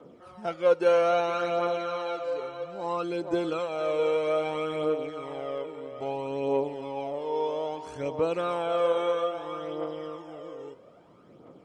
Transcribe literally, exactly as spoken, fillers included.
فقد از حال دلم با خبرم